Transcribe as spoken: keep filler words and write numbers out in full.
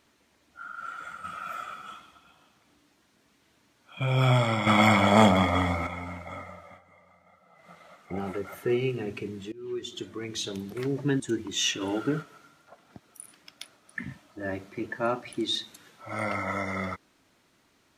Another thing I can do is to bring some movement to his shoulder. Like pick up his